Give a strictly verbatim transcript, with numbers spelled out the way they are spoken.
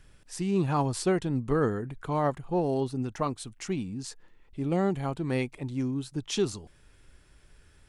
Seeing how a certain bird carved holes in the trunks of trees, he learned how to make and use the chisel.